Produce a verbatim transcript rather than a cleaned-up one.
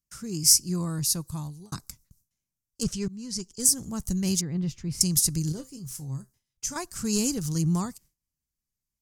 increase your so-called luck. If your music isn't what the major industry seems to be looking for, try creatively marketing.